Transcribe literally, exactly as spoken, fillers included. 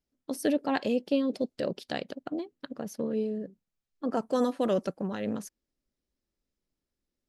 をするから英検を取っておきたいとかね。なんかそういう、まあ、学校のフォローとかもあります。